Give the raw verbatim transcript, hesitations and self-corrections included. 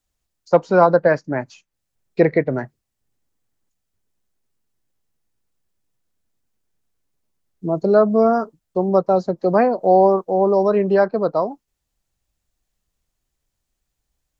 सबसे ज्यादा test match cricket में? मतलब तुम बता सकते हो भाई, और ऑल ओवर इंडिया के बताओ।